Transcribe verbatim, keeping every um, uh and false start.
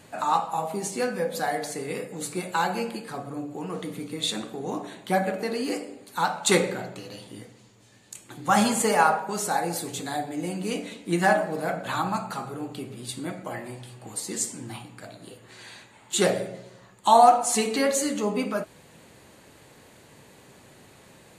आप official website से उसके आगे की खबरों को, नोटिफिकेशन को क्या करते रहिए, आप चेक करते रहिए। वहीं से आपको सारी सूचनाएं मिलेंगी। इधर उधर भ्रामक खबरों के बीच में पढ़ने की कोशिश नहीं करिए। चलिए, और सीटेट से जो भी